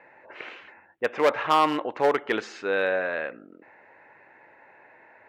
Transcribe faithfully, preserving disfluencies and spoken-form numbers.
Jag tror att han och Torkels eh,